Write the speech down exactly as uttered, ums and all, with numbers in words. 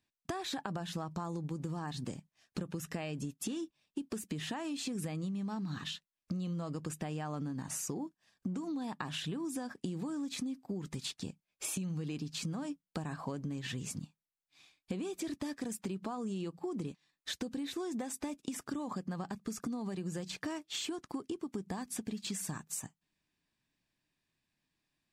Таша обошла палубу дважды, пропуская детей и поспешающих за ними мамаш. Немного постояла на носу, думая о шлюзах и войлочной курточке, символе речной пароходной жизни. Ветер так растрепал ее кудри, что пришлось достать из крохотного отпускного рюкзачка щетку и попытаться причесаться.